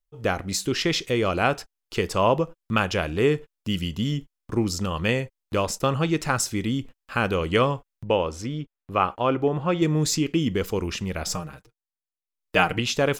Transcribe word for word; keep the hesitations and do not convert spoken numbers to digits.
در بیست و شش ایالت کتاب، مجله، دیویدی، روزنامه، داستان‌های تصویری، هدایا، بازی و آلبوم‌های موسیقی به فروش می‌رساند. در بیشتر